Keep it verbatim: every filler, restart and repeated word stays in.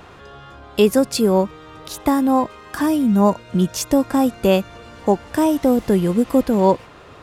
蝦夷地を北の海の道と書いて北海道と呼ぶことを